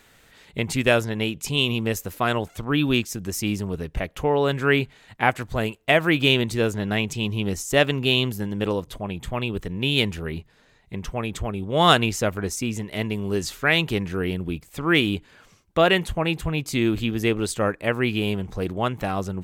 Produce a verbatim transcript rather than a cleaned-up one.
In two thousand eighteen, he missed the final three weeks of the season with a pectoral injury. After playing every game in two thousand nineteen, he missed seven games in the middle of twenty twenty with a knee injury. In twenty twenty-one, he suffered a season-ending Liz Frank injury in week three, but in twenty twenty-two, he was able to start every game and played one thousand